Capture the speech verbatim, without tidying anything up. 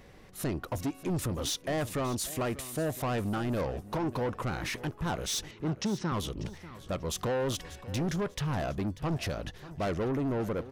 Think of the infamous Air France Flight four five nine zero Concorde crash at Paris in two thousand that was caused due to a tire being punctured by rolling over a